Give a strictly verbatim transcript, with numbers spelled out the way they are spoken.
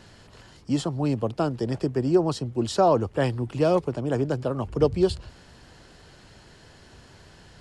Y eso es muy importante. En este periodo hemos impulsado los planes nucleados, pero también las ventas de terrenos propios